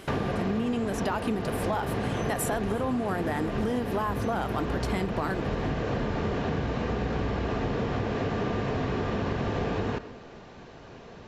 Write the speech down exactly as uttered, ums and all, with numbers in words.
With a meaningless document of fluff that said little more than live, laugh, love on pretend barn.